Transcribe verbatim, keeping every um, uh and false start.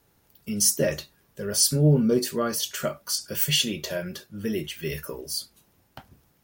Instead, there are small motorized trucks officially termed village vehicles.